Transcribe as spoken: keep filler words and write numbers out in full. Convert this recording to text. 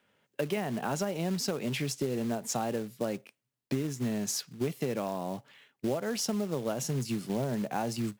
again, as I am so interested in that side of like business with it all, what are some of the lessons you've learned as you've